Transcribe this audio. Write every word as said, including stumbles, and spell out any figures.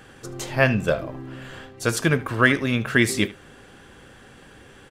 ten though. So that's going to greatly increase the